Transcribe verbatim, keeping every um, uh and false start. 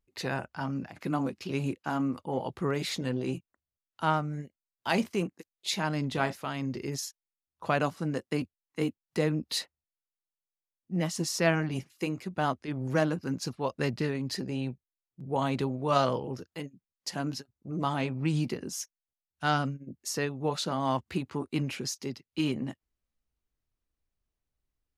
uh, um, economically um, or operationally. Um, I think the challenge I find is quite often that they, they don't necessarily think about the relevance of what they're doing to the wider world in terms of my readers. Um, so what are people interested in?